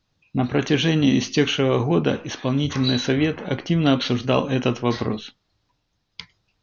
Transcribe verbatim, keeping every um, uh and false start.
На протяжении истекшего года Исполнительный совет активно обсуждал этот вопрос.